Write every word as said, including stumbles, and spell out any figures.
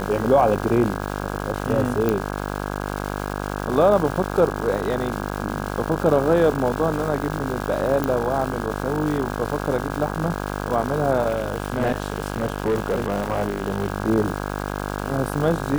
بيعملوها على جريل ما فيها زيت. والله انا بفكر يعني بفكر اغير موضوع ان انا اجيب من البقاله واعمل واسوي، وبفكر اجيب لحمه واعملها سماش سماش برجر بقى مع المديل. سماش دي